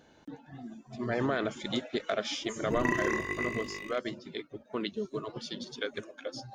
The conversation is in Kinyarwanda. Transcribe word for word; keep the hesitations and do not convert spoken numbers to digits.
Mpayimana Philippe arashimira abamuhaye umukono bose babigiriye gukunda igihugu no gushyigikira demokarasi.